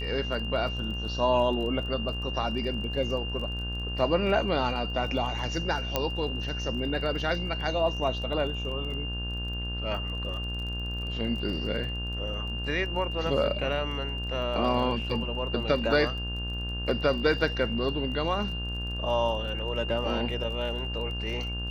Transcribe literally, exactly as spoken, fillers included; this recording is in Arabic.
يقرفك بقى في الفصال ويقول لك لا ده القطعه دي جت بكذا والقطعه. طب انا لا، ما انا بتاعت لو هتحاسبني على الحقوق ومش هكسب منك، لا مش عايز منك حاجه اصلا هشتغلها للشغلانه دي. فاهمك اه. فهمت ازاي؟ اه ابتديت برضه نفس ف... الكلام انت. اه الشغل برضه من الجامعه. بدايت... انت بدايتك كانت برضه من الجامعه؟ اه يعني اولى جامعه كده فاهم انت، قلت ايه